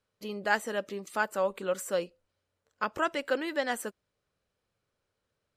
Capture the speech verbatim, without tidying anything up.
rindaseră prin fața ochilor săi. Aproape că nu-i venea să